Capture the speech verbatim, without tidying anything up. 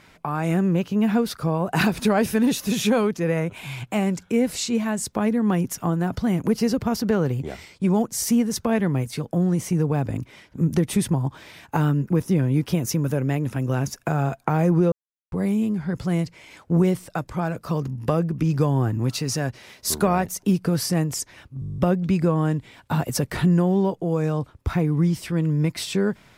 I am making a house call after I finish the show today. And if she has spider mites on that plant, which is a possibility, yeah. you won't see the spider mites. You'll only see the webbing. They're too small. Um, with, you know, you can't see them without a magnifying glass. Uh, I will spraying her plant with a product called Bug Be Gone, which is a Scott's right. EcoSense Bug Be Gone. Uh, it's a canola oil pyrethrin mixture.